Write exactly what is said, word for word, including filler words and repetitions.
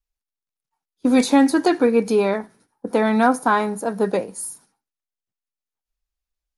He returns with the Brigadier, but there are no signs of the base.